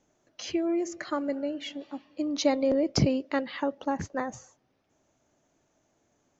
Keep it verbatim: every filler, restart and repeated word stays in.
A curious combination of ingenuity and helplessness.